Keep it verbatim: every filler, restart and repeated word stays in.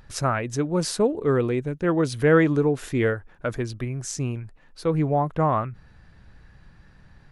Besides, it was so early that there was very little fear of his being seen, so he walked on.